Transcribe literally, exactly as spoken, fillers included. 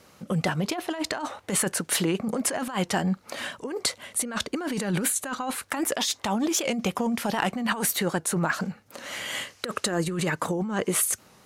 und damit ja vielleicht auch besser zu pflegen und zu erweitern. Und sie macht immer wieder Lust darauf, ganz erstaunliche Entdeckungen vor der eigenen Haustüre zu machen. Doktor Julia Kromer ist